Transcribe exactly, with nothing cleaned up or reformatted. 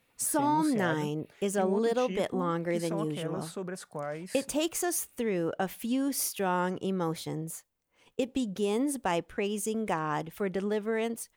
Psalm nine is a little bit longer than usual. It takes us through a few strong emotions. It begins by praising God for deliverance